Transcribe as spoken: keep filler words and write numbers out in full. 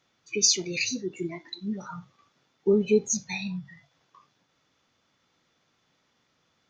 Tu es sur les rives du lac de Murin, au lieu d'Ipaembe.